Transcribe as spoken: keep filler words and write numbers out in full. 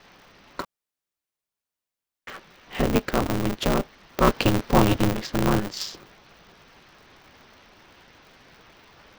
Heavy government job, parking point in recent months.